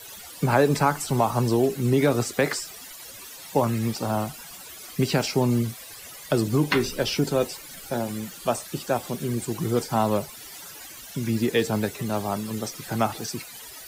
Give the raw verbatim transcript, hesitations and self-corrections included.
einen halben Tag zu machen, so mega Respekt. Und äh, mich hat schon also wirklich erschüttert, ähm, was ich da von ihm so gehört habe, wie die Eltern der Kinder waren und was die vernachlässigt